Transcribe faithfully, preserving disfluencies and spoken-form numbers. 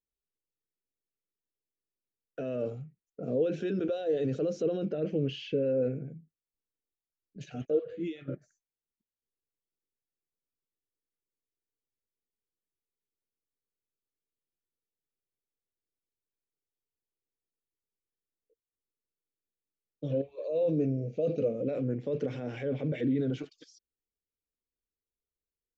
اه. هو الفيلم بقى يعني خلاص طالما انت عارفه، مش مش هطول فيه يعني. بس هو اه من فترة، لا من فترة ح- حلو، حبة حلوين انا شفته في الس-